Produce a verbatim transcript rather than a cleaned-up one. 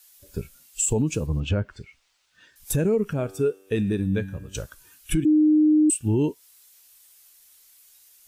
sonuç alınacaktır. Terör kartı ellerinde kalacak. Türkiye